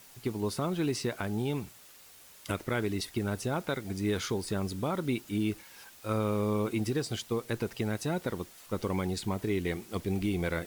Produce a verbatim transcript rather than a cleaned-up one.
в Лос-Анджелесе они отправились в кинотеатр, где шел сеанс Барби, и э, интересно, что этот кинотеатр, вот, в котором они смотрели «Оппенгеймера»